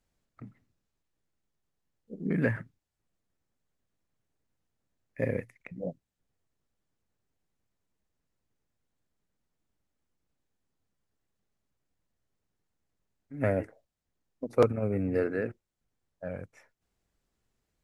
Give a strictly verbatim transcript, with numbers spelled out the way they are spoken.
Öyle. Evet. Evet. Motorunu bindirdi. Evet.